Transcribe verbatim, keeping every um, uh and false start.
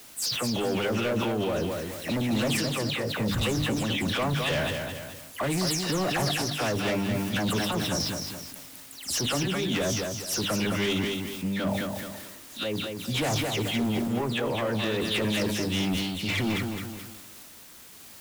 some goal, whatever that goal was, and when you let yourself get complacent once you got there, are you still exercising mental toughness? To some degree, yes. To some degree, no. Like, yes, if you worked out hard to get an S A D, you